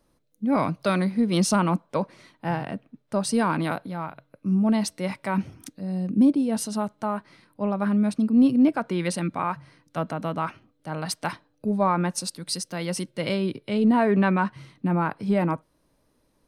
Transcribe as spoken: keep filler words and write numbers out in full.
Joo, tuo on hyvin sanottu äh, tosiaan ja, ja monesti ehkä äh, mediassa saattaa olla vähän myös niin kuin negatiivisempaa tota, tota, tällaista kuvaa metsästyksestä ja sitten ei, ei näy nämä, nämä hienot